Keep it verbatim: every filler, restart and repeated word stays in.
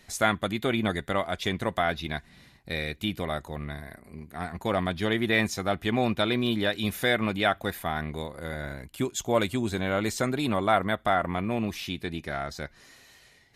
Stampa di Torino, che però a centropagina eh, titola con eh, ancora maggiore evidenza: dal Piemonte all'Emilia, inferno di acqua e fango, eh, chi- scuole chiuse nell'Alessandrino, allarme a Parma, non uscite di casa.